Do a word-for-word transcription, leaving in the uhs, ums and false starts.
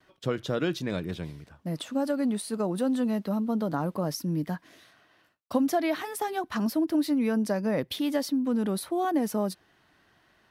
절차를 진행할 예정입니다. 네, 추가적인 뉴스가 오전 중에 또 한 번 더 나올 것 같습니다. 검찰이 한상혁 방송통신위원장을 피의자 신분으로 소환해서